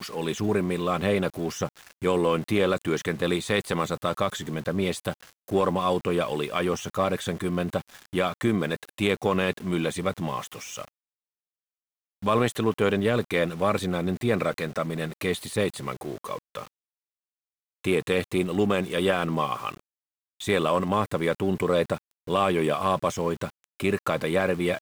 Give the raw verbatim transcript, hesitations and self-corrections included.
oli suurimmillaan heinäkuussa, jolloin tiellä työskenteli seitsemänsataakaksikymmentä miestä, kuorma-autoja oli ajossa kahdeksankymmentä ja kymmenet tiekoneet mylläsivät maastossa. Valmistelutöiden jälkeen varsinainen tien rakentaminen kesti seitsemän kuukautta. Tie tehtiin lumen ja jään maahan. Siellä on mahtavia tuntureita, laajoja aapasoita, kirkkaita järviä